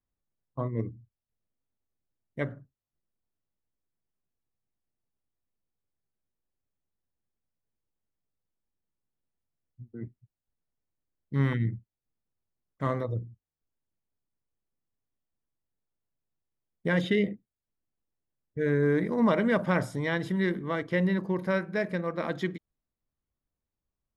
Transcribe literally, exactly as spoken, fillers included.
Anladım. Ya hmm, anladım. Ya şey e, umarım yaparsın. Yani şimdi va- kendini kurtar derken orada acı